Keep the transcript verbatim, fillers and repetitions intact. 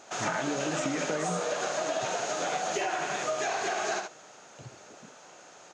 Dale, dale, sigue, está bien.